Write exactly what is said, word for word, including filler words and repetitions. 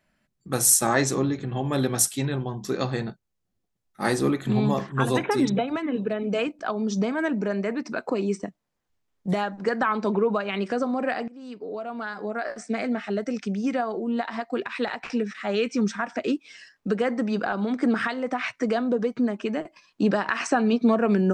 بس عايز اقول لك ان هم اللي ماسكين المنطقة هنا. عايز اقول لك ان هم مم. على فكرة مش مغطين. دايما البراندات او مش دايما البراندات بتبقى كويسة. ده بجد عن تجربة، يعني كذا مرة أجري ورا ما ورا أسماء المحلات الكبيرة وأقول لا هاكل أحلى أكل في حياتي ومش عارفة إيه. بجد بيبقى ممكن محل تحت جنب بيتنا كده يبقى أحسن مية مرة منه.